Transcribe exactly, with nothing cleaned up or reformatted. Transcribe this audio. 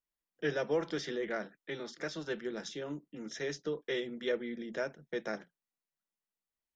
El aborto es ilegal en los casos de violación, incesto e inviabilidad fetal.